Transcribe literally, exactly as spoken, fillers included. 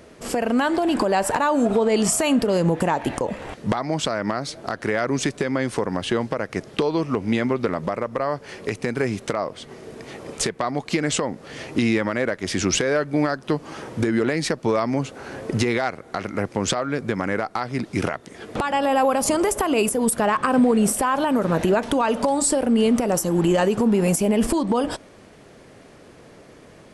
Fernando Nicolás Araujo del Centro Democrático. Vamos además a crear un sistema de información para que todos los miembros de las barras bravas estén registrados. Sepamos quiénes son y de manera que si sucede algún acto de violencia podamos llegar al responsable de manera ágil y rápida. Para la elaboración de esta ley se buscará armonizar la normativa actual concerniente a la seguridad y convivencia en el fútbol,